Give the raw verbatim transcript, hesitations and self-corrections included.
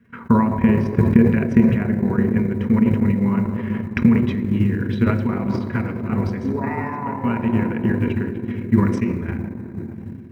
are on pace to fit that same category in the twenty twenty-one twenty-two year. So that's why I was kind of, I don't want to say surprised, wow. but glad to hear that your district, you aren't seeing that.